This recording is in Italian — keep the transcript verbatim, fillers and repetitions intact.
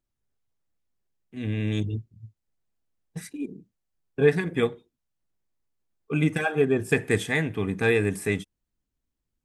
Mm, sì, per esempio l'Italia del settecento, l'Italia del seicento.